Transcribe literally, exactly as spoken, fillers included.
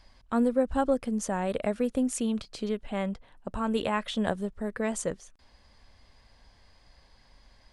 On the Republican side, everything seemed to depend upon the action of the progressives.